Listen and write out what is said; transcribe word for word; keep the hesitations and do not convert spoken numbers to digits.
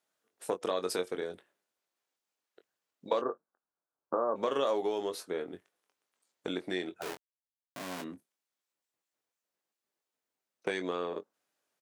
فترة قاعد اسافر يعني. بره. اه بره او جوه مصر يعني. الاتنين الحقيقة. مم. طيب ما